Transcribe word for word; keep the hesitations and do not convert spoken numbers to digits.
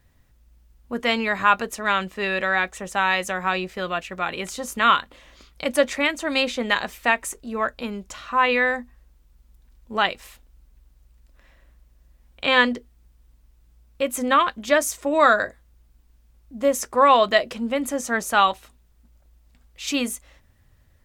within your habits around food or exercise or how you feel about your body. It's just not. It's a transformation that affects your entire life. And it's not just for this girl that convinces herself she's